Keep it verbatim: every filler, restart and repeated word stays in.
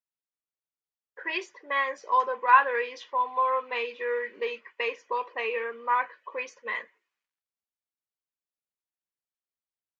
Christman's older brother is former Major League Baseball player Mark Christman.